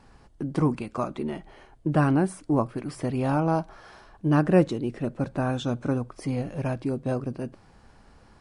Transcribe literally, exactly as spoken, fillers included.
druge godine. Danas u okviru serijala nagrađenih reportaža produkcije Radio Beograda